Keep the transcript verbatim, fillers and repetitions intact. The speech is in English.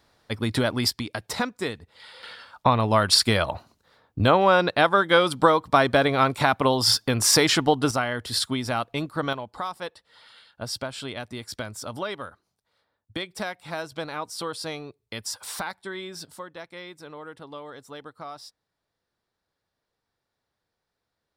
likely to at least be attempted on a large scale. No one ever goes broke by betting on capital's insatiable desire to squeeze out incremental profit, especially at the expense of labor. Big tech has been outsourcing its factories for decades in order to lower its labor costs.